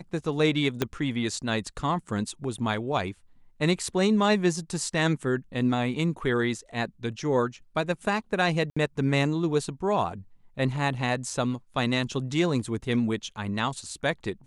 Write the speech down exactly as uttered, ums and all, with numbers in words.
that the lady of the previous night's conference was my wife, and explained my visit to Stamford and my inquiries at the George by the fact that I had met the man Lewis abroad, and had had some financial dealings with him which I now suspected